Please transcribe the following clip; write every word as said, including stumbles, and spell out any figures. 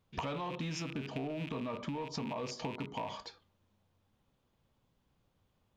Brenner diese Bedrohung der Natur zum Ausdruck gebracht.